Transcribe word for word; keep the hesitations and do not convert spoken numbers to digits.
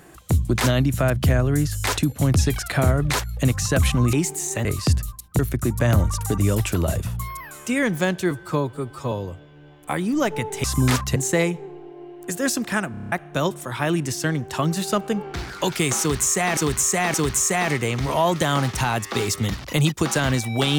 With ninety-five calories, two point six carbs, and exceptionally taste taste, perfectly balanced for the ultra life. Dear inventor of Coca-Cola, are you like a t- smooth tensei? Is there some kind of black belt for highly discerning tongues or something? Okay, so it's sad, so it's sad, so it's Saturday, and we're all down in Todd's basement, and he puts on his Wayne